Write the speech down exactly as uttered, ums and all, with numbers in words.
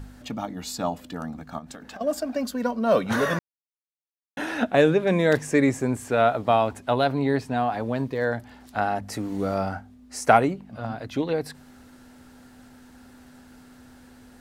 About yourself during the concert. Tell us some things we don't know. You live in I live in New York City since uh, about eleven years now. I went there uh, to uh, study uh, at Juilliard.